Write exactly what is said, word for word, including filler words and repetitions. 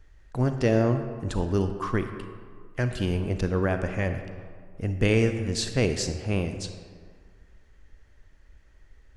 went down into a little creek, emptying into the Rappahannock, and bathed his face and hands.